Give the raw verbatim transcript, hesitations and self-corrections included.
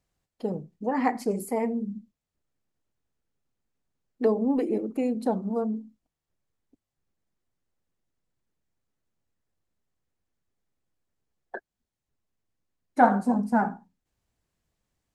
kiểu rất là hạn chế xem. Đúng, bị yếu tim chuẩn luôn. Chuẩn chuẩn chuẩn.